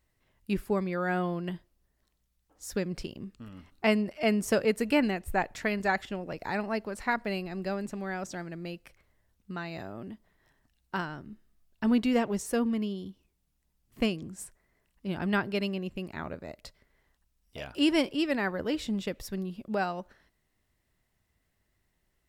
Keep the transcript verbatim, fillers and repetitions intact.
you form your own swim team. Mm. And, and so it's, again, that's that transactional, like, I don't like what's happening. I'm going somewhere else, or I'm going to make my own. Um, and we do that with so many things. You know, I'm not getting anything out of it. Yeah. Even, even our relationships, when you, well,